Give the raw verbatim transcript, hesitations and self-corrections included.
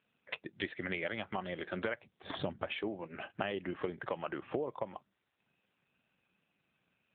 diskriminering, att man är liksom direkt som person. Nej, du får inte komma, du får komma.